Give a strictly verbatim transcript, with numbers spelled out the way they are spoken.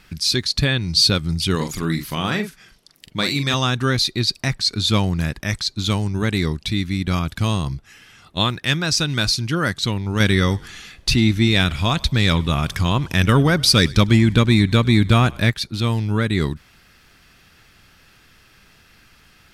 It's six one zero, seven zero three five. My email address is xzone at x zone radio t v dot com. On M S N Messenger, X Zone Radio T V at hotmail dot com, and our website, w w w dot x zone radio dot com.